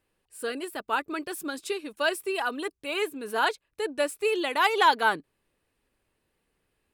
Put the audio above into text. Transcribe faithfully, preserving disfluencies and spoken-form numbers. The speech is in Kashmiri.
سٲنس اپارٹمنٹس منٛز چھ حفاظتی عملہٕ تیز مزاج تہٕ دستی لڑایہ لاگان۔